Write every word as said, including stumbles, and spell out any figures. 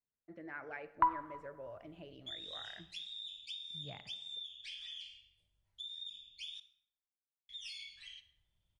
in that life when you're miserable and hating where you are. Yes.